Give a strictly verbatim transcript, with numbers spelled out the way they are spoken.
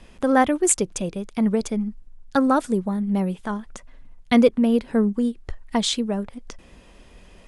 The letter was dictated and written, a lovely one, Mary thought, and it made her weep as she wrote it.